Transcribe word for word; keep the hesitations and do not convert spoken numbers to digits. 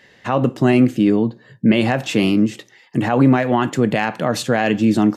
how the playing field may have changed, and how we might want to adapt our strategies on